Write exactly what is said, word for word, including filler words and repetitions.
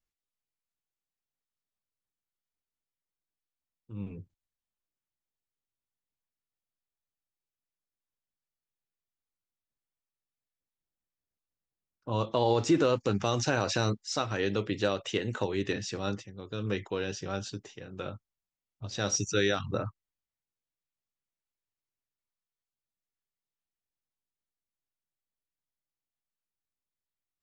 嗯，哦哦，我记得本帮菜好像上海人都比较甜口一点，喜欢甜口，跟美国人喜欢吃甜的，好像是这样的。